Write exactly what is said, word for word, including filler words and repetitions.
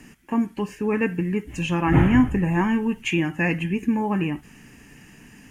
Tameṭṭut twala belli ṭṭejṛa-nni telha i wučči, teɛǧeb i tmuɣli.